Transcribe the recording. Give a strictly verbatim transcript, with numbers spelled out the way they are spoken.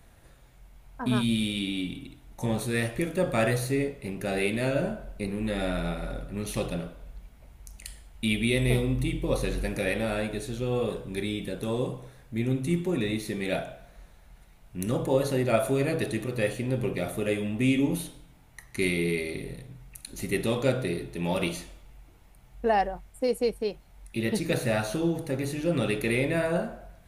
Ajá. Y cuando se despierta aparece encadenada en, una, en un sótano. Y viene Sí. un tipo, o sea, ya está encadenada y qué sé yo, grita todo. Viene un tipo y le dice, mira, no podés salir afuera, te estoy protegiendo porque afuera hay un virus que si te toca te, te morís. Claro. Sí, sí, sí. Y la chica se asusta, qué sé yo, no le cree nada